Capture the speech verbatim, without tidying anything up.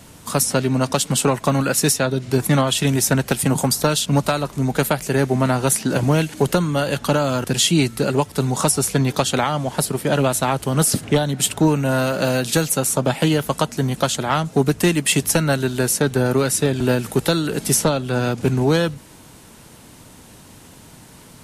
خاصة لمناقشة مشروع القانون الأساسي عدد اثنين وعشرين لسنة ألفين وخمسة عشر المتعلق بمكافحة الإرهاب ومنع غسل الأموال، وتم إقرار ترشيد الوقت المخصص للنقاش العام وحصره في أربع ساعات ونصف، يعني باش تكون الجلسة الصباحية فقط للنقاش العام، وبالتالي باش يتسنى للسادة رؤساء الكتل اتصال بالنواب